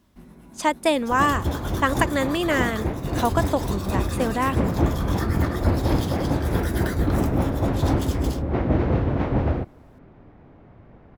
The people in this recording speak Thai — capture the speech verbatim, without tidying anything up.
ชัดเจนว่าหลังจากนั้นไม่นานเขาก็ตกหลุมรักเซลดา